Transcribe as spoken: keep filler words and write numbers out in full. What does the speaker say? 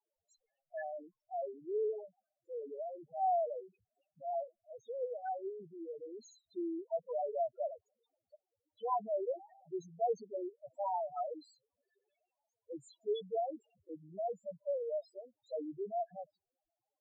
and I will for you entirely. Now, I'll show you how easy it is to operate our product. Smart Meter, this is basically a firehouse. It's food grade, it's nice and polyester, so you do not have